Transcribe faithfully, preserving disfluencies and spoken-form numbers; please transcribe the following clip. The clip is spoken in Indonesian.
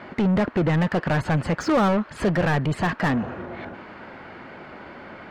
tindak pidana kekerasan seksual segera disahkan.